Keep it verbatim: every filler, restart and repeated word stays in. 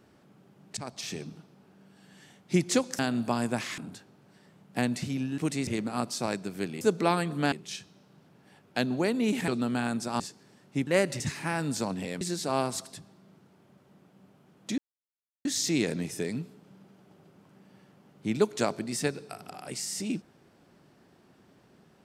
touch him. He took the man by the hand, and he put him outside the village. The blind man, and when he had on the man's eyes, he laid his hands on him. Jesus asked, "Do you see anything?" He looked up and he said, "I see."